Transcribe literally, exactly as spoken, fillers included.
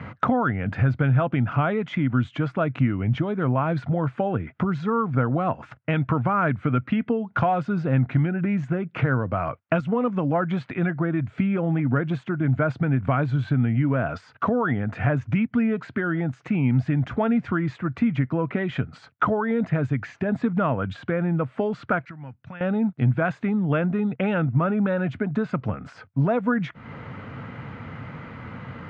Corient has been helping high achievers just like you enjoy their lives more fully, preserve their wealth, and provide for the people, causes, and communities they care about. As one of the largest integrated fee-only registered investment advisors in the U S, Corient has deeply experienced teams in twenty-three strategic locations. Corient has extensive knowledge spanning the full spectrum of planning, investing, lending, and money management disciplines. Leverage